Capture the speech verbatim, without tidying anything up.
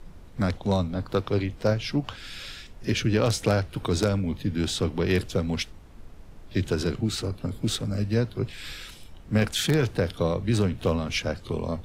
van megtakarításuk, és ugye azt láttuk az elmúlt időszakban, értve most kétezer-húszat meg huszonegyet, hogy mert féltek a bizonytalanságtól, a